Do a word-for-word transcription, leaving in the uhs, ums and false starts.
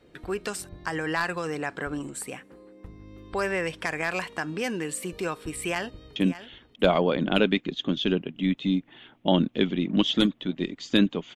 circuitos a lo largo de la provincia. Puede descargarlas también del sitio oficial. Da'wah in Arabic is considered a duty on every Muslim to the extent of